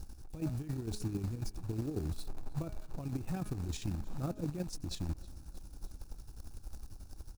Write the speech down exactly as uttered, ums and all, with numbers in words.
fight vigorously against the wolves, but on behalf of the sheep, not against the sheep.